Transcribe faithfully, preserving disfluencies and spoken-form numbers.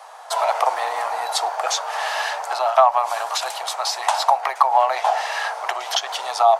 Jsme neproměnili nic, soupeř nezahrál velmi dobře, tím jsme si zkomplikovali v druhé třetině zápas.